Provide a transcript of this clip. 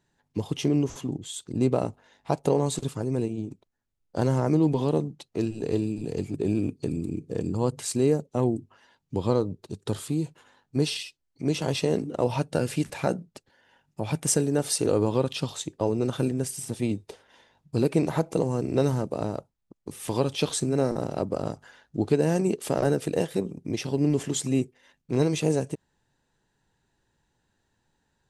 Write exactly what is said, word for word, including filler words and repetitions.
ما اخدش منه فلوس. ليه بقى؟ حتى لو انا هصرف عليه ملايين، انا هعمله بغرض ال ال ال ال ال اللي هو التسلية، او بغرض الترفيه. مش مش عشان او حتى افيد حد، او حتى اسلي نفسي، او يبقى غرض شخصي، او ان انا اخلي الناس تستفيد. ولكن حتى لو ان انا هبقى في غرض شخصي ان انا ابقى وكده يعني، فانا في الاخر مش هاخد منه فلوس. ليه؟ لان انا مش عايز